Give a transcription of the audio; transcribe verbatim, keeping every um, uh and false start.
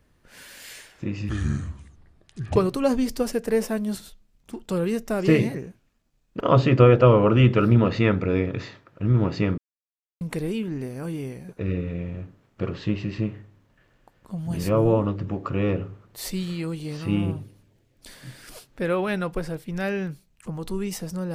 Sí, sí, sí. Cuando tú lo has visto hace tres años, tú, todavía estaba bien Sí, él. no, sí, todavía estaba gordito, el mismo de siempre, de- es el mismo de siempre. Increíble, oye, Eh, pero sí, sí, sí. ¿cómo es, Mirá vos, no? no te puedo creer. Sí, oye, Sí, no. Pero bueno, pues al final, como tú dices, ¿no?